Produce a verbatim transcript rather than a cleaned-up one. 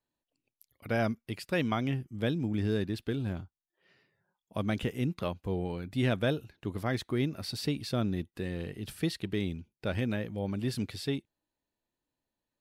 Og der er ekstremt mange valgmuligheder i det spil her. Og man kan ændre på de her valg. Du kan faktisk gå ind og så se sådan et, øh, et fiskeben derhen af, hvor man ligesom kan se,